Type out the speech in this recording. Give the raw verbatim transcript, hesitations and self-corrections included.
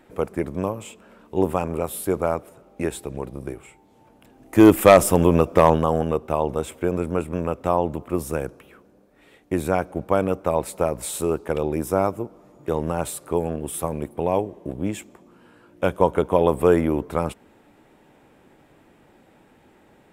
A partir de nós, levarmos à sociedade este amor de Deus. Que façam do Natal não o Natal das prendas, mas o Natal do presépio. E já que o Pai Natal está desacralizado, ele nasce com o São Nicolau, o Bispo, a Coca-Cola veio trans